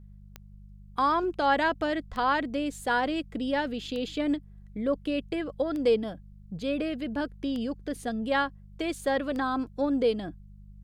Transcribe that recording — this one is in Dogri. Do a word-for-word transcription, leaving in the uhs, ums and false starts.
आमतौरा पर थाह्‌र दे सारे क्रियाविशेशण लोकेटिव होंदे न जेह्‌ड़े विभक्ती युक्त संज्ञा ते सर्वनाम होंदे न।